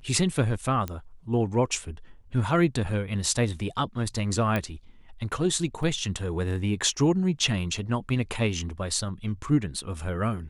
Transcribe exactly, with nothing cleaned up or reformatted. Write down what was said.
She sent for her father, Lord Rochford, who hurried to her in a state of the utmost anxiety, and closely questioned her whether the extraordinary change had not been occasioned by some imprudence of her own.